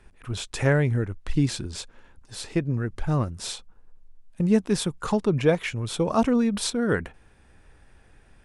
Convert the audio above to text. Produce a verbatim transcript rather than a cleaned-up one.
It was tearing her to pieces, this hidden repellence. And yet this occult objection was so utterly absurd.